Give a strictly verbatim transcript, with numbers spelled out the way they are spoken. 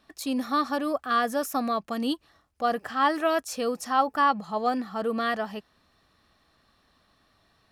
चिह्नहरू आजसम्म पनि पर्खाल र छेउछाउका भवनहरूमा रहे।